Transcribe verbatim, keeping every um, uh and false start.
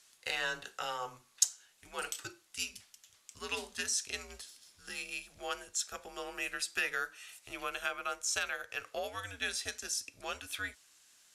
and um, you want to put the little disc in the one that's a couple millimeters bigger, and you want to have it on center, and all we're going to do is hit this one to three